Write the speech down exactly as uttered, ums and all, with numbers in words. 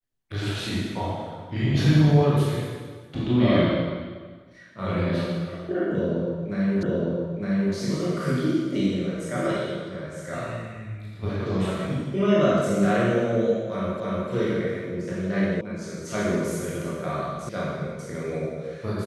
優しい。あ、えーそういう動画があるんですね。ど、どうはい。いうあの、内容ですか？プランの内容と内容を仕事の区切りっていうのがつかないじゃないですうーか。ん、そうですね、確まあ、かに。言ってしまえば別に誰も、あの、あの声かけてくれる人もいないの、なんでしょう、作業を進めるとか、そういう時間なんですけども、そうです